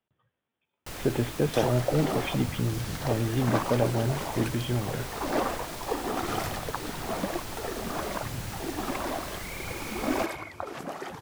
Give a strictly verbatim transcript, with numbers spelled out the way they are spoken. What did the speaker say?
Cette espèce se rencontre aux Philippines, dans les îles de Palawan et Busuanga.